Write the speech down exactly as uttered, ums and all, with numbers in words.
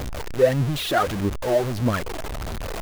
Then he shouted with all his might,